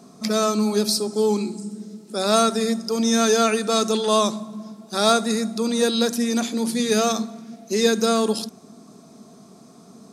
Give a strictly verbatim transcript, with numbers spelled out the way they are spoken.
كانوا يفسقون. فهذه الدنيا يا عباد الله، هذه الدنيا التي نحن فيها هي دار